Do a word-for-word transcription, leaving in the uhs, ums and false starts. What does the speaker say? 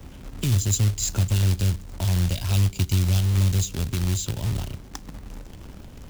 It was also discovered later on that Hello Kitty run models were being resold online.